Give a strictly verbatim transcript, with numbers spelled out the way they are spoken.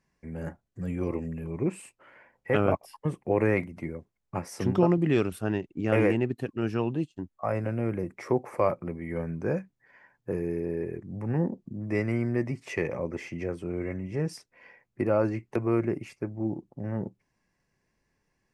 yorumluyoruz. Hep Evet. aklımız oraya gidiyor. Çünkü Aslında onu biliyoruz hani yani evet, yeni bir teknoloji olduğu için. aynen öyle, çok farklı bir yönde. Ee, bunu deneyimledikçe alışacağız, öğreneceğiz. Birazcık da böyle işte bu bunu